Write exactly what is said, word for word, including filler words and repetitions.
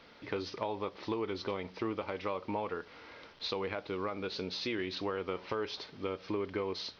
because all the fluid is going through the hydraulic motor. So we had to run this in series, where the first the fluid goes